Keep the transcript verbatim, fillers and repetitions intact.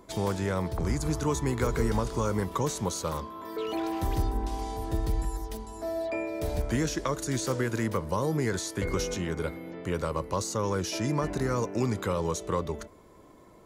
tehnoloģijām līdz visdrosmīgākajiem atklājumiem kosmosā. Tieši akciju sabiedrība Valmieras stikla šķiedra piedāvā pasaulē šī materiāla unikālos produktus.